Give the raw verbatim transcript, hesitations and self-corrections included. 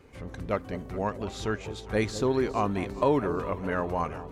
from conducting warrantless searches based solely on the odor of marijuana.